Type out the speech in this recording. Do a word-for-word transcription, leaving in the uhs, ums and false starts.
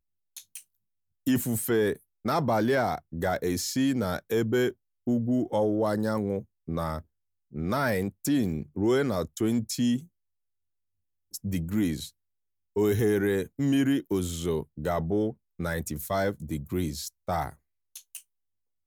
Ifufe n'abalị a ga-esi na ebe ugwu ọwụwa anyanwụ na nineteen ruo na twenty degrees, ohere mmiri ozuzo ga-abụ ninety-five degrees taa.